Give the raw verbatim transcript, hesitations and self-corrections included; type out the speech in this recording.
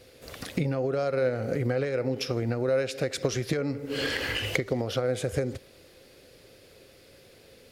inaugurar, y me alegra mucho, inaugurar esta exposición que, como saben, se centra